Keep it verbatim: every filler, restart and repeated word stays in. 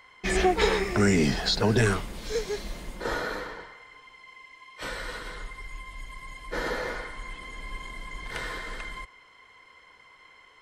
Breathe. Slow down.